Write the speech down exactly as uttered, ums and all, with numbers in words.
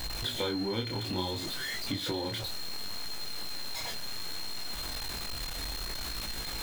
by word of mouth, he thought.